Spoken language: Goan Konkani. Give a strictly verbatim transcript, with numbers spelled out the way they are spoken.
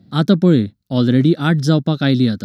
आतां पळय, ऑलरेडी आठ जावपाक आयलीं आतां.